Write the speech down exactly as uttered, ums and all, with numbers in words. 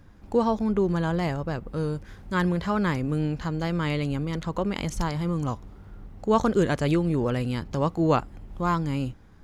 กูเขาคงดูมาแล้วแหละว่าแบบเอองานมึงเท่าไหนมึงทำได้ไหมอะไรเงี้ยไม่งั้นเขาก็ไม่แอสไซน์ให้มึงหรอกกูว่าคนอื่นอาจจะยุ่งอยู่อะไรเงี้ยแต่ว่ากูอะว่างไง